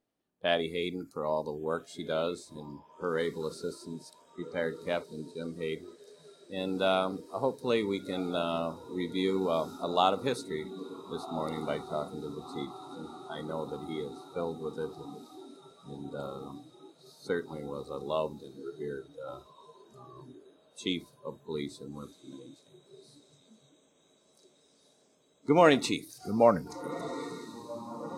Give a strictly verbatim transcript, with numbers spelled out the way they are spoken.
Patty Hayden for all the work she does, and her able assistants, retired Captain Jim Hayden. And um, hopefully we can uh, review uh, a lot of history this morning by talking to the chief. I know that he is filled with it, and, and uh, certainly was a loved and revered uh, um, chief of police in West Virginia. Good morning, Chief. Good morning.